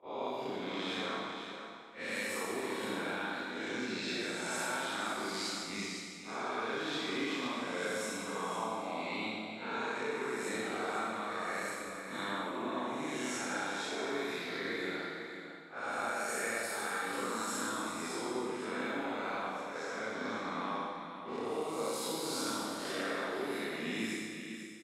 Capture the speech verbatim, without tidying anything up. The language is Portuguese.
Ó Virgem, essa outra grande geração talvez gente não aparece igual alguém, até por exemplo lá não aparece alguma mensagem ou etiqueta para acesso à informação sobre a moral, essa normal, ou a solução que ela utiliza.